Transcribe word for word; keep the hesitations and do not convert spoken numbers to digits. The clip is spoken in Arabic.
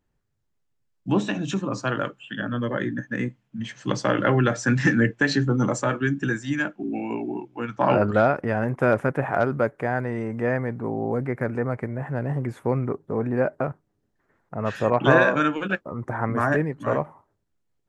بص احنا نشوف الاسعار الاول، يعني انا رايي ان احنا ايه نشوف الاسعار الاول احسن نكتشف ان الاسعار بنت لذينه و... و... ونتعور. لا يعني انت فاتح قلبك يعني جامد، واجي اكلمك ان احنا نحجز فندق تقول لي لا. انا لا لا، بصراحة ما انا بقول لك، انت معاك حمستني معاك بصراحة.